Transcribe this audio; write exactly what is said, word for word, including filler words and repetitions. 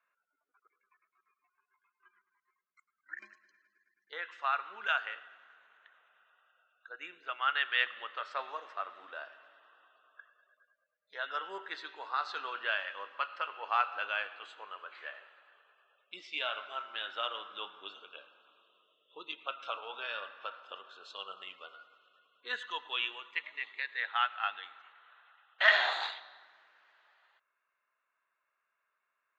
एक फार्मूला है, कदीम ज़माने में एक मुतसव्वर फार्मूला है कि अगर वो किसी को हासिल हो जाए और पत्थर को हाथ लगाए तो सोना बच जाए। इसी अरमान में हजारों लोग गुजर गए, खुद ही पत्थर हो गए और पत्थर से सोना नहीं बना। इसको कोई वो टेक्निक कहते हाथ आ गई थी।